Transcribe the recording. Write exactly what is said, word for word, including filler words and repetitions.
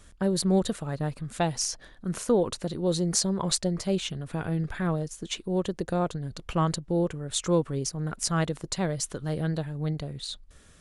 I was mortified, I confess, and thought that it was in some ostentation of her own powers that she ordered the gardener to plant a border of strawberries on that side of the terrace that lay under her windows.